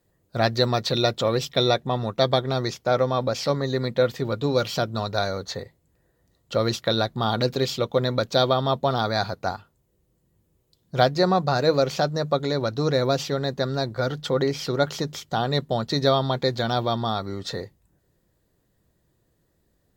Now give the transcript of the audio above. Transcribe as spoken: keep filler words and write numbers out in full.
રાજ્યમાં છેલ્લા ચોવીસ કલાકમાં મોટાભાગના વિસ્તારોમાં બસો મિલીમીટરથી વધુ વરસાદ નોંધાયો છે. ચોવીસ કલાકમાં આડત્રીસ લોકોને બચાવવામાં પણ આવ્યા હતા. રાજ્યમાં ભારે વરસાદને પગલે વધુ રહેવાસીઓને તેમના ઘર છોડી સુરક્ષિત સ્થાને પહોંચી જવા માટે જણાવવામાં આવ્યું છે.